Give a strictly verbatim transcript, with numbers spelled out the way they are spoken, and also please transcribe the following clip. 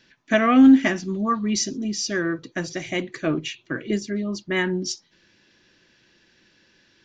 Perron has more recently served as the head coach for Israel's men's